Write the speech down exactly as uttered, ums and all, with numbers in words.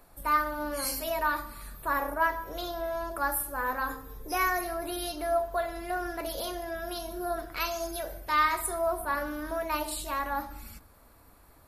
Tangfirah farrat min qaswarah dal yuridu kullu mri'in minhum an yu'ta sufam munasyarah